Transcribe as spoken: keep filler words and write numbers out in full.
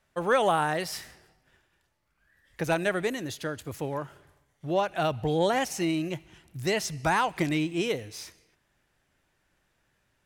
I realize, because I've never been in this church before, what a blessing this balcony is.